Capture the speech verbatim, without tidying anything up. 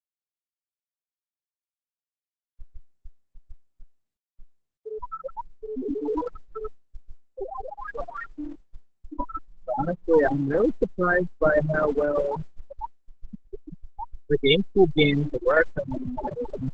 Honestly, I'm really surprised by how well the GameSchool games work. I mean,